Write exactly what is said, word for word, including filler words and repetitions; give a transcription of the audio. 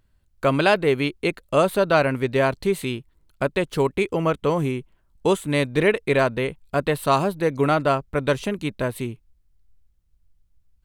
ਕਮਲਾਦੇਵੀ ਇੱਕ ਅਸਾਧਾਰਣ ਵਿਦਿਆਰਥੀ ਸੀ ਅਤੇ ਛੋਟੀ ਉਮਰ ਤੋਂ ਹੀ ਉਸ ਨੇ ਦ੍ਰਿੜ੍ਹ ਇਰਾਦੇ ਅਤੇ ਸਾਹਸ ਦੇ ਗੁਣਾਂ ਦਾ ਪ੍ਰਦਰਸ਼ਨ ਕੀਤਾ ਸੀ।